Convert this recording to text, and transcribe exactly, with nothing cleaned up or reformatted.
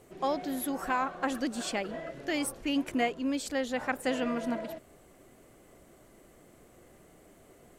Od Zucha aż do dzisiaj. To jest piękne i myślę, że harcerzem można być